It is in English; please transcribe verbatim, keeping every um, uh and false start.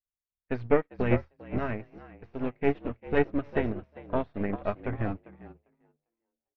His birthplace, Nice, is the location of Place Massena, also named after him.